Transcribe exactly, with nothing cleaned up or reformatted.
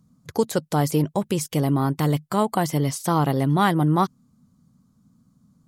kutsuttaisiin opiskelemaan tälle kaukaiselle saarelle maailman ma-